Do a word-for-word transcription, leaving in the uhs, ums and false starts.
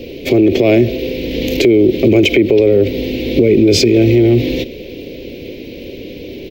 fun to play to a bunch of people that are waiting to see you, you know.